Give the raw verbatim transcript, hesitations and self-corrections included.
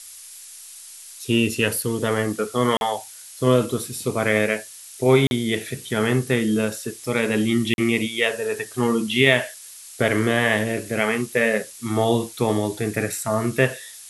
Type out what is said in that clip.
Sì, sì, assolutamente, sono, sono del tuo stesso parere. Poi effettivamente il settore dell'ingegneria e delle tecnologie per me è veramente molto molto interessante